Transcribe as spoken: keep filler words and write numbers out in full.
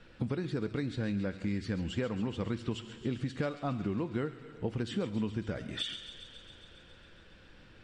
Conferencia de prensa en la que se anunciaron los arrestos, el fiscal Andrew Luger ofreció algunos detalles.